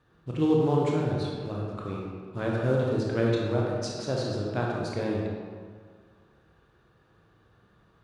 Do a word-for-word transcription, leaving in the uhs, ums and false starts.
"But Lord Montrose," replied the Queen, "I have heard of his great and rapid successes and battles gained."